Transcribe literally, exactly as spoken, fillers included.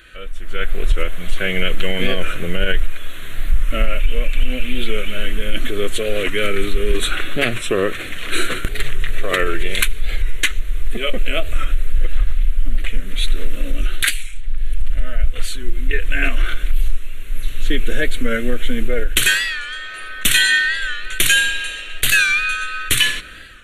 That's exactly what's happening. It's hanging up, going yeah. off the mag. Alright, well, I won't use that mag then, because that's all I got is those. Yeah, that's alright. Try her again. Yep, yep. The camera's still rolling. Alright, let's see what we can get now. See if the hex mag works any better.